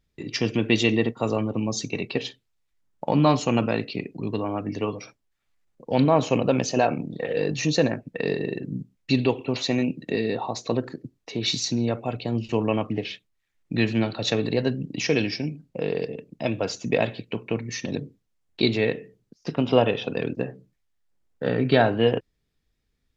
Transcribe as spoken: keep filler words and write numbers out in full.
e, çözme becerileri kazandırılması gerekir. Ondan sonra belki uygulanabilir olur. Ondan sonra da mesela e, düşünsene e, bir doktor senin e, hastalık teşhisini yaparken zorlanabilir. Gözünden kaçabilir. Ya da şöyle düşün. E, en basit bir erkek doktor düşünelim. Gece sıkıntılar yaşadı evde. E, geldi.